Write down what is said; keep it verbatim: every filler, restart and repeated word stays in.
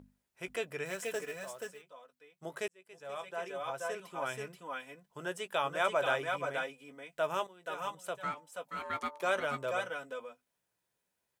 हिक गृहस्थ गृहस्थ जे तौर ते मूंखे जेके जवाबदारियूं हासिल थियूं आहिनि हुन जी कामयाब अदायगी में तव्हां तव्हां सभु कर रहंदव।